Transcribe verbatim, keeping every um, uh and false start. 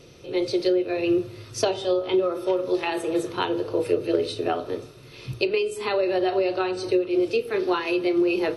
to delivering social and or affordable housing as a part of the Caulfield Village development. It means, however, that we are going to do it in a different way than we have